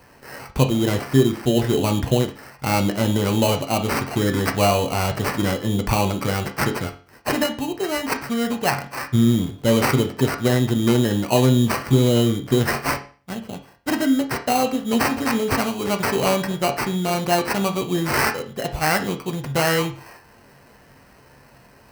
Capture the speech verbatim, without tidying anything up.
probably, you know, thirty forty at one point, um, and then a lot of other security as well, uh, just, you know, in the Parliament grounds, et cetera. So they brought their own security guards? Mm, they were sort of just random men in orange fluoro vests. Okay. Bit of a mixed bag of messages. I mean, some of it was obviously anti-vaccine mandate, some of it was uh, apparently, according to Barry,